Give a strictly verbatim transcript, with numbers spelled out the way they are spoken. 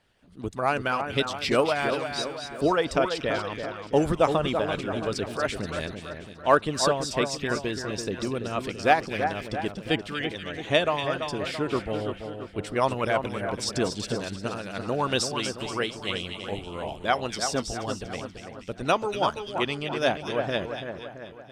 with Ryan Mountain, hits Joe Adams for a touchdown over the Honey Badger. He was a freshman then. Arkansas takes care of business. They do enough, exactly enough to get the victory, and they head on to the Sugar Bowl, which we all know what happened there, but still just an, an enormously great game overall. That one's a simple one to make. But the number one, getting into that, go ahead.